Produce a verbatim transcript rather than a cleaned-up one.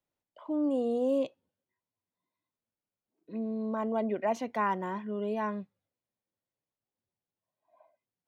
พรุ่งนี้ อืม มันวันหยุดราชการนะ รู้หรือยัง?